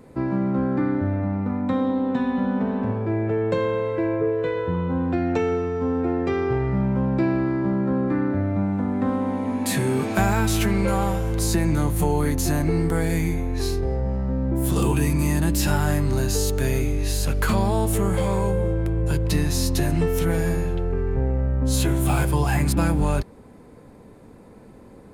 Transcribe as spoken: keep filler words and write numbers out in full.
Astronauts in the void's embrace, floating in a timeless space. A call for hope, a distant thread. Survival hangs by what